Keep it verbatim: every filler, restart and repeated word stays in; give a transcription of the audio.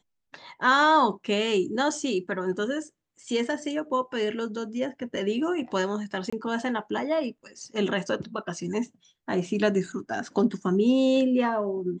Ah, okey. No, sí, pero entonces, si es así, yo puedo pedir los dos días que te digo y podemos estar cinco días en la playa y, pues, el resto de tus vacaciones, ahí sí las disfrutas con tu familia o